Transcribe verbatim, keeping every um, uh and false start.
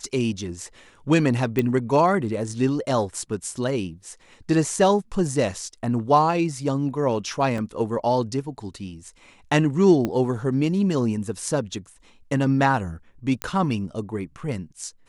ages, women have been regarded as little else but slaves. Did a self-possessed and wise young girl triumph over all difficulties and rule over her many millions of subjects in a matter becoming a great prince?